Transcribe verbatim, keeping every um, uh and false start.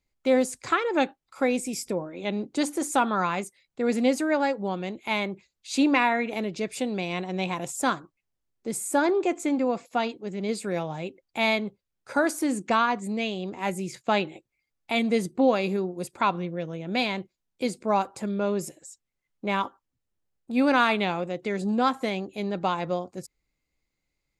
there's kind of a crazy story. And just to summarize, there was an Israelite woman and she married an Egyptian man and they had a son. The son gets into a fight with an Israelite and curses God's name as he's fighting. And this boy, who was probably really a man, is brought to Moses. Now, you and I know that there's nothing in the Bible that's